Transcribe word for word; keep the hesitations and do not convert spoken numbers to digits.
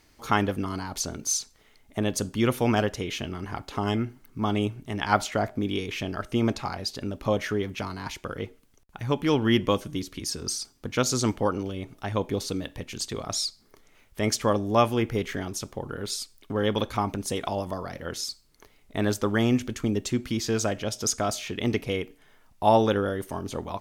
kind of non-absence. And it's a beautiful meditation on how time, money, and abstract mediation are thematized in the poetry of John Ashbery. I hope you'll read both of these pieces, but just as importantly, I hope you'll submit pitches to us. Thanks to our lovely Patreon supporters, we're able to compensate all of our writers. And as the range between the two pieces I just discussed should indicate, all literary forms are welcome.